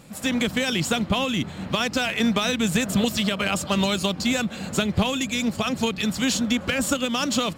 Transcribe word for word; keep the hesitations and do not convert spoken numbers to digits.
Trotzdem gefährlich. Sankt Pauli weiter in Ballbesitz, muss sich aber erstmal neu sortieren. Sankt Pauli gegen Frankfurt, inzwischen die bessere Mannschaft.